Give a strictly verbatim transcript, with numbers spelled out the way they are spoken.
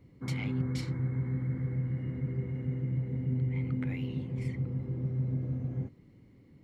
tight and breathe.